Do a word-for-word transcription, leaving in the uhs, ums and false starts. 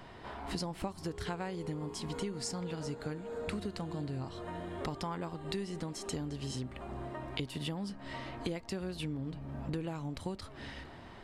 faisant force de travail et d'inventivité au sein de leurs écoles, tout autant qu'en dehors, portant alors deux identités indivisibles, étudiantes et acteuses du monde, de l'art entre autres,